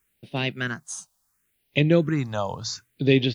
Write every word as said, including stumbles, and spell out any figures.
Five minutes. And nobody knows. They just